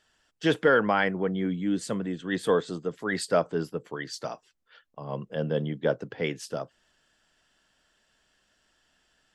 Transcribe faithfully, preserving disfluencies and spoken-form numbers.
just bear in mind when you use some of these resources, the free stuff is the free stuff. Um, and then you've got the paid stuff.